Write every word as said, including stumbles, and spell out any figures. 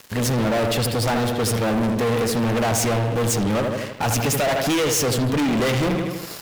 que el Señor ha hecho estos años, pues realmente es una gracia del Señor. Así que estar aquí es, es un privilegio.